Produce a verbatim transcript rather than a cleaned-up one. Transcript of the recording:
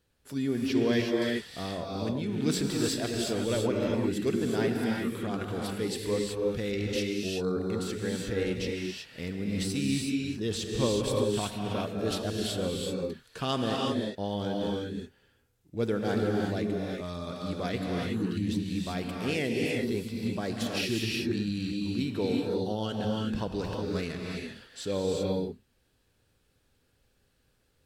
Hopefully you enjoy. Uh, when you listen to this episode, what I want you to do is go to the Nine Finger Chronicles Facebook page or Instagram page, and when you see this post talking about this episode, comment on whether or not you would like uh, e-bike or you would use an e-bike, and if you think e-bikes should be legal on public land. So